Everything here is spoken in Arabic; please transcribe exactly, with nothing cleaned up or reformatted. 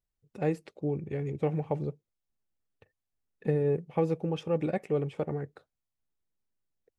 انت عايز تكون يعني تروح محافظة، آه، محافظة تكون مشهورة بالأكل ولا مش فارقة معاك؟